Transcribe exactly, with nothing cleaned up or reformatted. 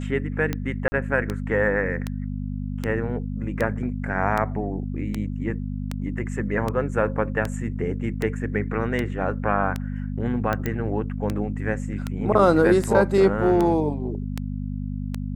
cheia de, de teleféricos, que é, que é um, ligado em cabo e, e, e tem que ser bem organizado para não ter acidente e tem que ser bem planejado para um não bater no outro quando um tivesse vindo, Mano, tivesse isso é voltando. tipo.